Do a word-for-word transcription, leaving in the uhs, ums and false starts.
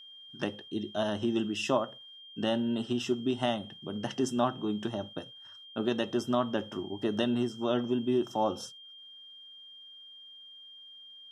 that it, uh, he will be shot, then he should be hanged. But that is not going to happen. Okay, that is not the true. Okay, then his word will be false.